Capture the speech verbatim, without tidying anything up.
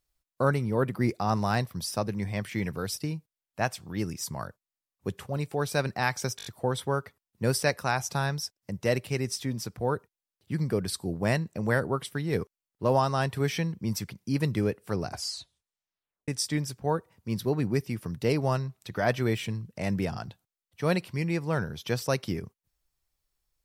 Earning your degree online from Southern New Hampshire University? That's really smart. With twenty-four seven access to coursework, no set class times, and dedicated student support, you can go to school when and where it works for you. Low online tuition means you can even do it for less. Student support means we'll be with you from day one to graduation and beyond. Join a community of learners just like you.